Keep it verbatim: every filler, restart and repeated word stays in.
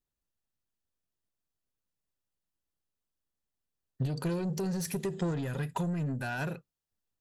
Yo creo entonces que te podría recomendar